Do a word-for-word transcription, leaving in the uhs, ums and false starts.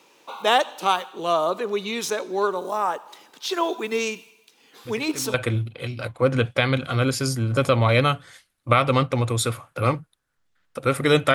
that type love, and we use that word a lot. But you know what we need? We need بتكتب some. لك ال- الاكواد اللي بتعمل اناليسز لداتا معينه بعد ما انت ما توصفها. تمام. طب افرض انت